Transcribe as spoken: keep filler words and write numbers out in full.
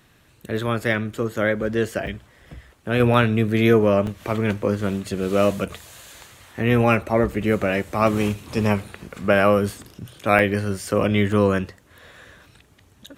I just want to say I'm so sorry about this side. Now you want a new video, well, I'm probably gonna post on YouTube as well, but I didn't want a pop-up video, but I probably didn't have, but I was sorry, this was so unusual, and